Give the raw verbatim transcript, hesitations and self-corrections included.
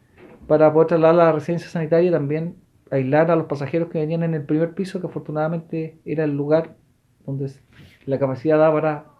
para poder trasladar a la residencia sanitaria, también aislar a los pasajeros que venían en el primer piso, que afortunadamente era el lugar donde la capacidad daba para